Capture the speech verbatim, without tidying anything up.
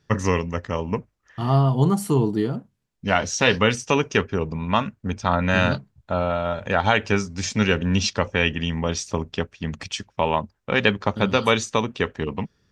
zorunda kaldım. Aa, o nasıl oluyor? Ya şey baristalık yapıyordum ben. Bir tane Hı hı. e, ya herkes düşünür ya bir niş kafeye gireyim baristalık yapayım küçük falan. Öyle bir kafede Evet. baristalık yapıyordum.